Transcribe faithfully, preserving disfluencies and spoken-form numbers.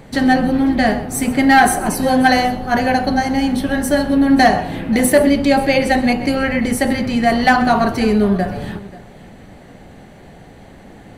നൽകുന്നുണ്ട്. സിക്നസ് അസുഖങ്ങളെ മറികടക്കുന്നതിന് ഇൻഷുറൻസ് നൽകുന്നുണ്ട്. ഡിസബിലിറ്റി ഓഫ് പേഴ്സൺ വ്യക്തികളുടെ ഡിസബിലിറ്റി ഇതെല്ലാം കവർ ചെയ്യുന്നുണ്ട്.